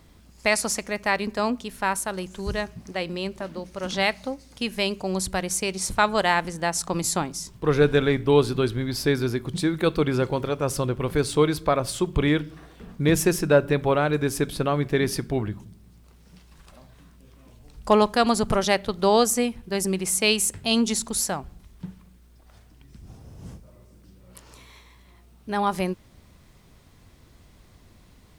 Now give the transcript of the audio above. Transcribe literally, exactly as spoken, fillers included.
Peço ao secretário, então, que faça a leitura da ementa do projeto, que vem com os pareceres favoráveis das comissões. Projeto de Lei doze de dois mil e seis do Executivo, que autoriza a contratação de professores para suprir necessidade temporária de excepcional interesse público. Colocamos o projeto doze de dois mil e seis em discussão. Não havendo...